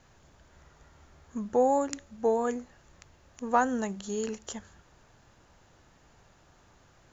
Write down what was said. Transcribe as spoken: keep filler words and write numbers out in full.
боль боль ван на гелике